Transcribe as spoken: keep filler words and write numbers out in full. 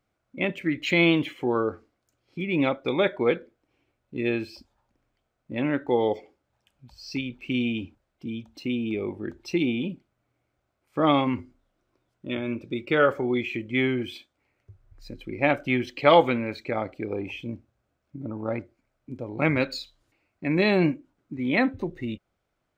Entry change for heating up the liquid is integral C P dt over T from, and to be careful, we should use, since we have to use Kelvin in this calculation, I'm going to write the limits, and then the enthalpy